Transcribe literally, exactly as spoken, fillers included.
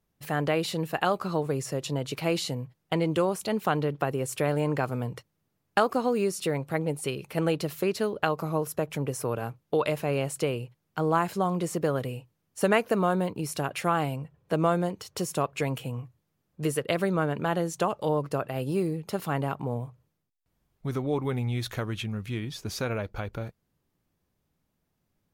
Foundation for Alcohol Research and Education, and endorsed and funded by the Australian Government. Alcohol use during pregnancy can lead to fetal alcohol spectrum disorder, or F A S D, a lifelong disability. So make the moment you start trying the moment to stop drinking. Visit every moment matters dot org dot a u to find out more. With award-winning news coverage and reviews, The Saturday Paper